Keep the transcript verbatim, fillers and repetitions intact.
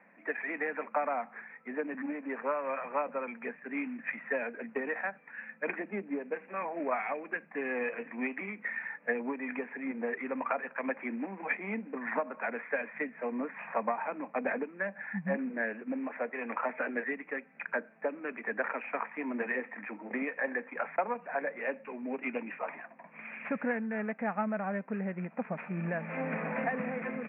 تفعيل هذا القرار. إذا المالي غادر القصرين في ساعة البارحة. الجديد يا بسمة هو عودة الوالي والي القصرين إلى مقر إقامته منذ حين بالضبط على الساعة السادسة ونصف صباحا، وقد علمنا أن من مصادرنا الخاصة أن ذلك قد تم بتدخل شخصي من رئاسة الجمهورية التي أصرت على إعادة الأمور إلى نصابها. شكرا لك عامر على كل هذه التفاصيل.